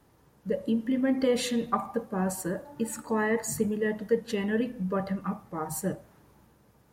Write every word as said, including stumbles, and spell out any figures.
The implementation of the parser is quite similar to the generic bottom-up parser.